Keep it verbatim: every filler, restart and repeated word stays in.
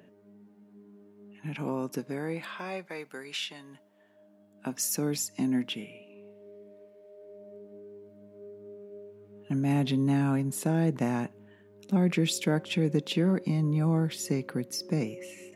And it holds a very high vibration of source energy. Imagine now inside that larger structure that you're in your sacred space.